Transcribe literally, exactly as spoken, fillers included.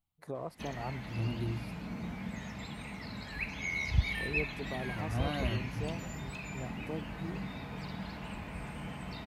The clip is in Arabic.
فكرة أصلا عن الإنجليزي. هي بتبقى على حسب تمام. الإنسان محتاج إيه.